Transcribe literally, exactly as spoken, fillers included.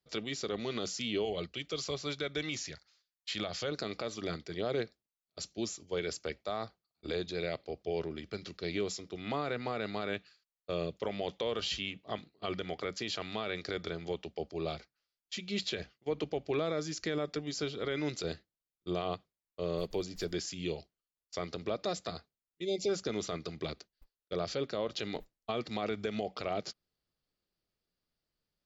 trebui să rămână C E O al Twitter sau să-și dea demisia. Și la fel ca în cazurile anterioare, a spus, voi respecta alegerea poporului, pentru că eu sunt un mare, mare, mare uh, promotor și am, al democrației și am mare încredere în votul popular. Și ghiși ce? Votul popular a zis că el ar trebui să renunțe la uh, poziția de C E O. S-a întâmplat asta? Bineînțeles că nu s-a întâmplat. Că la fel ca orice alt mare democrat,